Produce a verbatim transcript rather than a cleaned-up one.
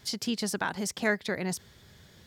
to teach us about his character and his